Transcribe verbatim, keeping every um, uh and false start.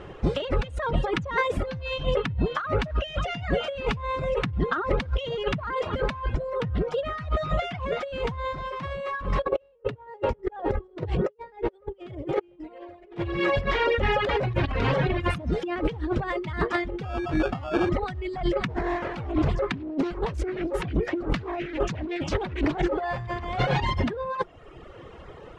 एक सौ पचास में आपके जलते हैं, आपकी बात बाबू याद में रहती है, आपकी बात बाबू याद में रहती है। सत्याग्रह वाला आंदोलन और मौन ललकार, छोड़ घर